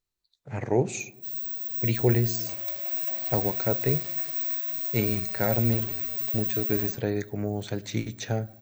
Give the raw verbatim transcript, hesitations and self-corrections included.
arroz, frijoles, aguacate, eh, carne, muchas veces trae como salchicha,